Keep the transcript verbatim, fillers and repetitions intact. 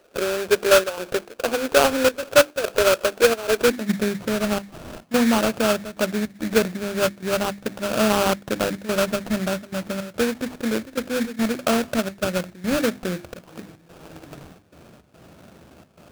Diploid on पे। तो हम क्या हमेशा चेक करते रहते हैं कि हमारा कोई टेम्परेचर है। जो हमारा क्या होता है, कभी गर्मी हो जाती है और रात के रात के टाइम थोड़ा सा ठंडा सा मौसम होता है, तो किसके लिए हमारी अर्थ हमेशा करती है रोटेट।